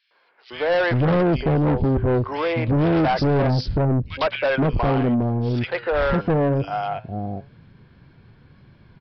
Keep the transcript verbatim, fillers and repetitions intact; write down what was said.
Very friendly people, great access, much better than mine, thicker, uh,